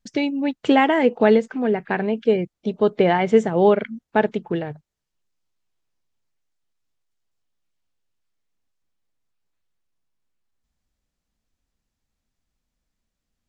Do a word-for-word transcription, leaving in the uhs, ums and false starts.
estoy muy clara de cuál es como la carne que tipo te da ese sabor particular.